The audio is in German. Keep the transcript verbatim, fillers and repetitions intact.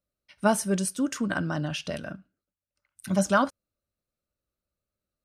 Was würdest du tun an meiner Stelle? Was glaubst